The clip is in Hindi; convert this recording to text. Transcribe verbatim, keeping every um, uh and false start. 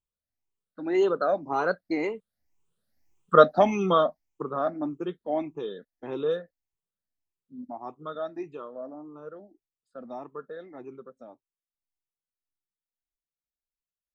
तो मुझे ये बताओ, भारत के प्रथम प्रधानमंत्री कौन थे? पहले महात्मा गांधी, जवाहरलाल नेहरू, सरदार पटेल, राजेंद्र प्रसाद।